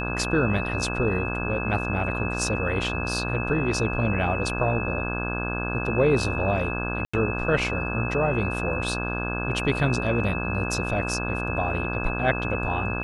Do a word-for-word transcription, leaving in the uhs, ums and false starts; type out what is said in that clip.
experiment has proved what mathematical considerations had previously pointed out as probable, that the waves of light exert a pressure or driving force which becomes evident in its effects if the body acted upon